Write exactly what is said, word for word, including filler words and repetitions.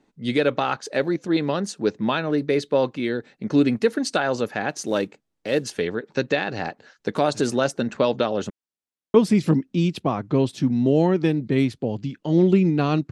You get a box every three months with minor league baseball gear, including different styles of hats like Ed's favorite, the dad hat. The cost is less than twelve dollars. Proceeds from each box goes to More Than Baseball, the only non